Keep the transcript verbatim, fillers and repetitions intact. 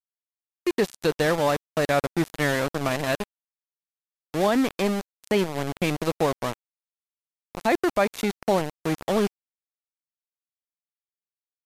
He just stood there while I played out a few scenarios in my head. One insane one came to the forefront. The hyperbike she's pulling, we've only